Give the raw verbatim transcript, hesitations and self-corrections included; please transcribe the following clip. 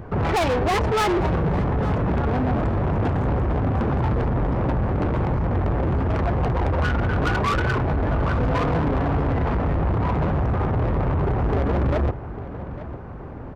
Okay, last one.